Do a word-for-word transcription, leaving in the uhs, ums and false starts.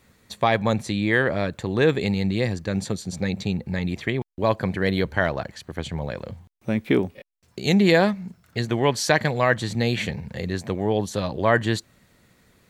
It's five months a year uh, to live in India, has done so since nineteen ninety-three. Welcome to Radio Parallax, Professor Mulelu. Thank you. India is the world's second largest nation. It is the world's uh, largest